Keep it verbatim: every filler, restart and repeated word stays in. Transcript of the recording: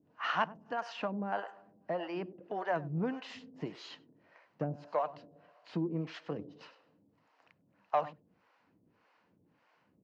hat das schon mal erlebt oder wünscht sich, dass Gott zu ihm spricht. Auch